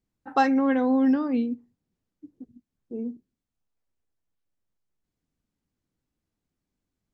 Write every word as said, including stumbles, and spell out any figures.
pack número uno y sí.